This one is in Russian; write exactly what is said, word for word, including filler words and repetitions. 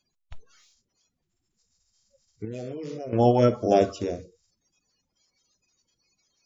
Мне нужно новое платье.